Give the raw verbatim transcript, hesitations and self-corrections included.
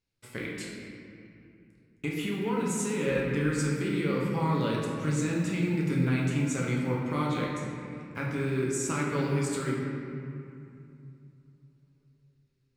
Perfect. If you want to see it, there's a video of Harlot presenting the nineteen seventy-four project at the Cycle History